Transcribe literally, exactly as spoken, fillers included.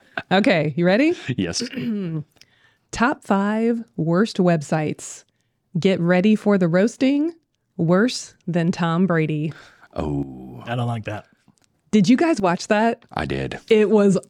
Okay, you ready? Yes. Top five worst websites. Get ready for the roasting. Worse than Tom Brady. Oh. I don't like that. Did you guys watch that? I did. It was